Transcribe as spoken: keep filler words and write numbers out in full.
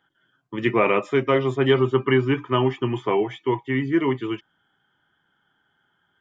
В декларации также содержится призыв к научному сообществу активизировать изучение